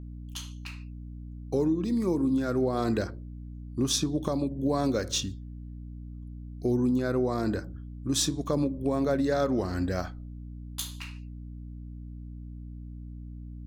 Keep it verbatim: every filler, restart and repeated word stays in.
Olulimi Olunyarwanda lusibuka mu ggwanga ki? Olunyarwanda lusibuka mu ggwanga lya Rwanda.